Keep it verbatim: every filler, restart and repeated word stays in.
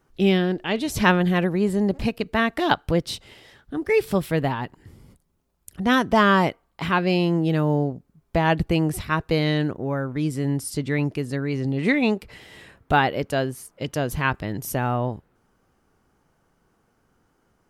And I just haven't had a reason to pick it back up, which I'm grateful for that. Not that having, you know, bad things happen or reasons to drink is a reason to drink, but it does, it does happen. So